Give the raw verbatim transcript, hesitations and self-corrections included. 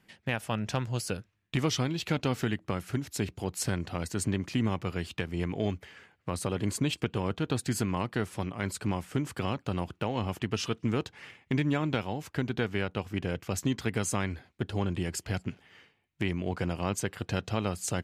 Mehr von Tom Husse. Die Wahrscheinlichkeit dafür liegt bei fünfzig Prozent, heißt es in dem Klimabericht der W M O. Was allerdings nicht bedeutet, dass diese Marke von eins Komma fünf Grad dann auch dauerhaft überschritten wird. In den Jahren darauf könnte der Wert auch wieder etwas niedriger sein, betonen die Experten. W M O-Generalsekretär Tallers zeigt